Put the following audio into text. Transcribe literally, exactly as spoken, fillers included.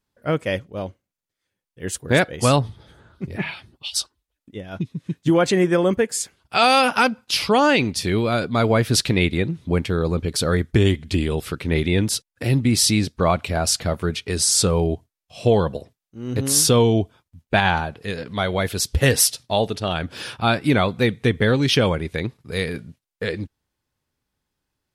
Okay, well, there's Squarespace. Yep, well, yeah, awesome. Yeah. Do you watch any of the Olympics? Uh, I'm trying to. Uh, my wife is Canadian. Winter Olympics are a big deal for Canadians. N B C's broadcast coverage is so horrible. Mm-hmm. It's so bad. It, my wife is pissed all the time. Uh, you know, they, they barely show anything. They, and